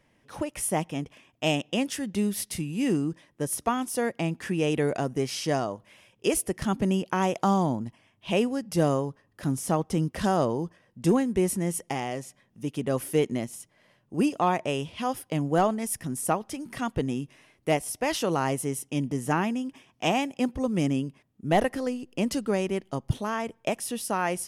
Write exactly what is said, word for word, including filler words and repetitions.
Quick second and introduce to you the sponsor and creator of this show. It's the company I own, Haywood Doe Consulting Co., doing business as Vicky Doe Fitness. We are a health and wellness consulting company that specializes in designing and implementing medically integrated applied exercise